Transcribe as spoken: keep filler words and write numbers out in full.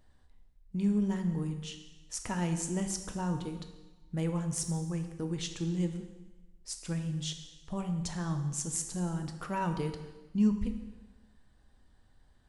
New language, skies less clouded, may once more wake the wish to live. Strange, foreign towns astir and crowded, new pic